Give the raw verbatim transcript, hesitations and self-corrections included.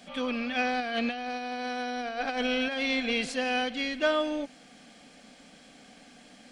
آناء الليل ساجدا